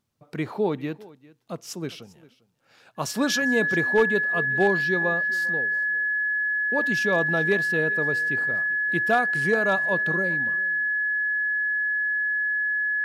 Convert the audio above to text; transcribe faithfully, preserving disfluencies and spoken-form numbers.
приходит от слышания, а слышание приходит от Божьего Слова. Вот еще одна версия этого стиха. Итак, вера от рейма.